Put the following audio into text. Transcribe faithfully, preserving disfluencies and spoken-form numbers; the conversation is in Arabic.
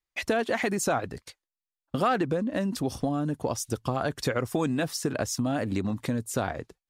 يحتاج أحد يساعدك. غالبا أنت وأخوانك وأصدقائك تعرفون نفس الأسماء اللي ممكن تساعد،